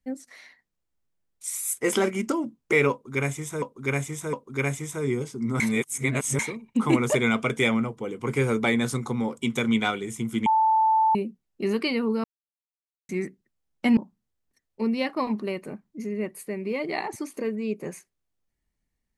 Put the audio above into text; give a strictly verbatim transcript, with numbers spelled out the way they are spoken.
Es larguito, pero gracias a, gracias a, gracias a Dios no es que nace eso, como no sería una partida de Monopoly, porque esas vainas son como interminables, infinitas. Sí. Y eso que yo jugaba sí, en un día completo. Y si se extendía ya sus tres días.